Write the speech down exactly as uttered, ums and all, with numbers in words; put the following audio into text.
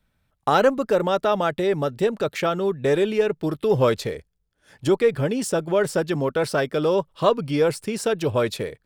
આરંભ કરમાતા માટે મધ્યમ કક્ષાનું ડેરેલિયર પૂરતું હોય છે, જો કે ઘણી સગવડ સજ્જ મોટરસાયકલો હબ ગિયર્સથી સજ્જ હોય છે.